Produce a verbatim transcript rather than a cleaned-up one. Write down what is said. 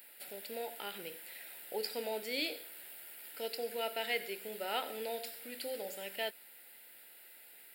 affrontements armés. Autrement dit, quand on voit apparaître des combats, on entre plutôt dans un cadre